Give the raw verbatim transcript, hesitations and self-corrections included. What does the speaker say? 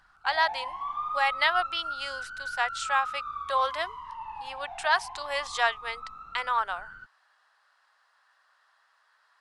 Aladdin, who had never been used to such traffic, told him he would trust to his judgment and honor.